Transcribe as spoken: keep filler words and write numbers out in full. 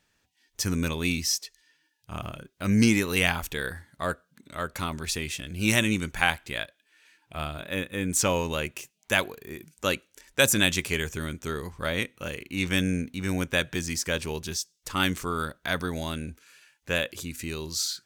to the Middle East uh, immediately after our our conversation. He hadn't even packed yet, uh, and, and so like that, like that's an educator through and through, right? Like even even with that busy schedule, just time for everyone that he feels